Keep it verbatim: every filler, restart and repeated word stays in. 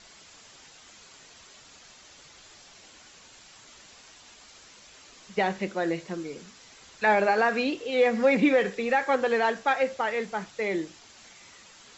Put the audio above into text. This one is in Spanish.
Ya sé cuál es también. La verdad la vi y es muy divertida cuando le da el, pa- el pa- el pastel.